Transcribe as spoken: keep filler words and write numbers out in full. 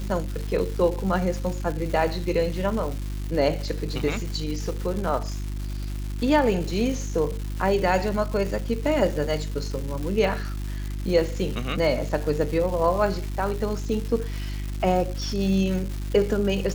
Não, porque eu tô com uma responsabilidade grande na mão, né? Tipo, de Uhum. decidir isso por nós. E além disso, a idade é uma coisa que pesa, né? Tipo, eu sou uma mulher e assim, Uhum. né? Essa coisa biológica e tal, então eu sinto é, que eu também, eu